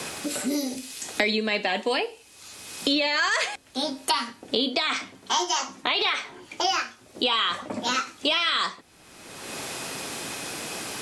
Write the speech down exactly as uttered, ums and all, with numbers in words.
Are you my bad boy? Yeah? Ada. Ada. Ada. Ada. Yeah. Yeah. Yeah. Yeah.